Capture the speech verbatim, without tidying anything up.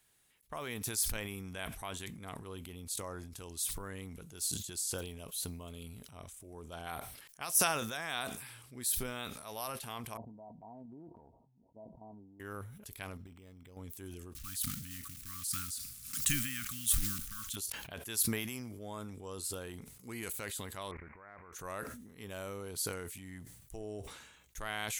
Probably anticipating that project not really getting started until the spring, but this is just setting up some money uh, for that. Outside of that, we spent a lot of time talking about buying vehicles. That time of year to kind of begin going through the replacement vehicle process. Two vehicles were purchased at this meeting. One was a, we affectionately call it a grabber truck, you know, so if you pull trash